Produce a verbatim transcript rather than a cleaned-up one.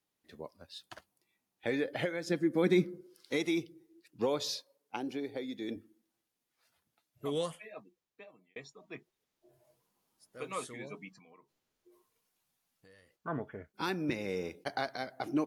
to work this. How, how is everybody? Eddie, Ross, Andrew, how you doing? Better, better than yesterday. Still but not as good as it'll be tomorrow. Yeah. I'm okay. I'm. Uh, I, I, I've not